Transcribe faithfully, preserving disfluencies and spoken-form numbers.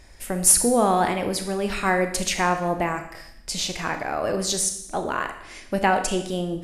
from school, and it was really hard to travel back to Chicago. It was just a lot without taking